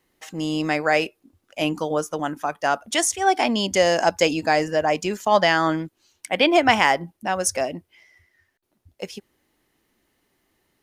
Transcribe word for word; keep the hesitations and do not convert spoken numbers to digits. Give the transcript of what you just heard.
knee, my right ankle was the one fucked up. Just feel like I need to update you guys that I do fall down. I didn't hit my head. That was good. If you